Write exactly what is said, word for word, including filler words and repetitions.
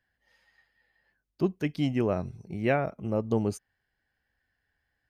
Тут такие дела. Я на одном из